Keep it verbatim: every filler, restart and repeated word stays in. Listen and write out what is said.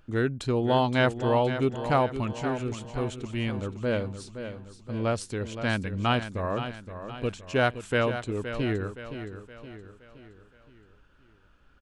good till long after all good cowpunchers are supposed to be in their beds, unless they're standing knife guard, but Jack failed to appear.